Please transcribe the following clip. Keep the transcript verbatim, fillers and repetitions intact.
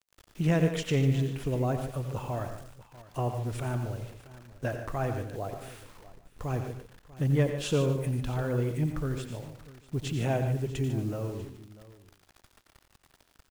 He had exchanged it for the life of the hearth, of the family, that private life, private, and yet so entirely impersonal, which he had hitherto loathed.